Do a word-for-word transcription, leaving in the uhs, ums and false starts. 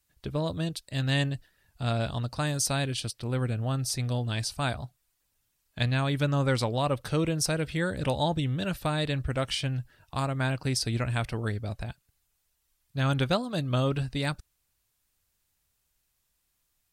development, and then uh, on the client side, it's just delivered in one single nice file. And now, even though there's a lot of code inside of here, it'll all be minified in production automatically, so you don't have to worry about that. Now, in development mode, the app